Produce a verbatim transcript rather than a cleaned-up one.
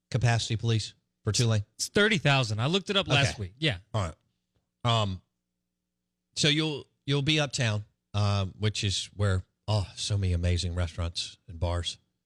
capacity, please, for Tulane? It's thirty thousand. I looked it up last okay. week. Yeah. All right. Um. So you'll you'll be uptown, um, which is where oh so many amazing restaurants and bars